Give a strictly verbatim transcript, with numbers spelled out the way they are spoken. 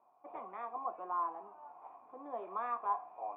แต่งหน้าก็หมดเวลาแล้วเขาเหนื่อยมากแล้ว